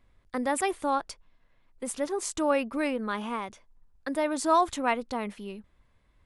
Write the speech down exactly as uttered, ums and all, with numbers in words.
And as I thought, this little story grew in my head, and I resolved to write it down for you.